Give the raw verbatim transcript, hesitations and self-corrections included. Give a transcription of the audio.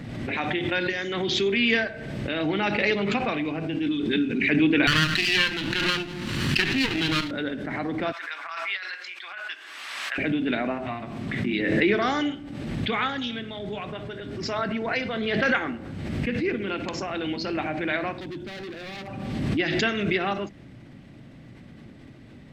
الحقيقة لأنه سوريا هناك أيضا خطر يهدد الحدود العراقية من قبل كثير من التحركات الإرهابية التي تهدد الحدود العراقية. إيران تعاني من موضوع الضغط الاقتصادي، وأيضا هي تدعم كثير من الفصائل المسلحة في العراق، وبالتالي العراق يهتم بهذا